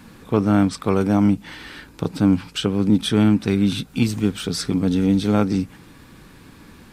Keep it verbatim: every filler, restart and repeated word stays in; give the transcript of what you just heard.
Składałem z kolegami, potem przewodniczyłem tej izbie przez chyba dziewięć lat i